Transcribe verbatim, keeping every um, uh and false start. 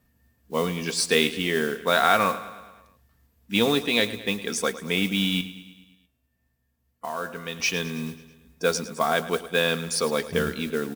Why wouldn't you just stay here? Like, I don't... The only thing I could think is, like, maybe our dimension doesn't vibe with them, so, like, they're either